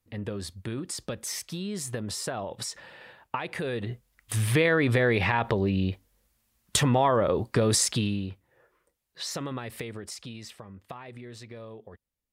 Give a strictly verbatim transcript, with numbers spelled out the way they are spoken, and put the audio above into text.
and those boots, but skis themselves, I could very, very happily tomorrow go ski some of my favorite skis from five years ago or